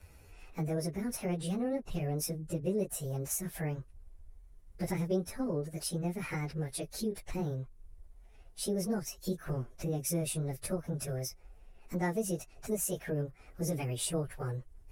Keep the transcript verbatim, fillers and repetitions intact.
and there was about her a general appearance of debility and suffering. But I have been told that she never had much acute pain. She was not equal to the exertion of talking to us, and our visit to the sick room was a very short one,